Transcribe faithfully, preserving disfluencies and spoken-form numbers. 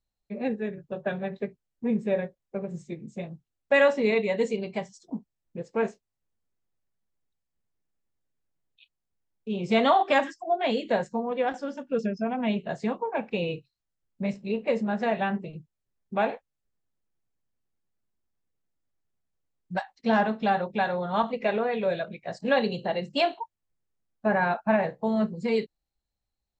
En serio, totalmente sincera lo que te estoy diciendo. Pero sí deberías decirme qué haces tú después. Y dice, no, ¿qué haces? ¿Cómo meditas? ¿Cómo llevas todo ese proceso de la meditación para que me expliques más adelante? ¿Vale? Va- Claro, claro, claro. Bueno, voy a aplicar lo de, lo de la aplicación, lo de limitar el tiempo para, para ver cómo me funciona.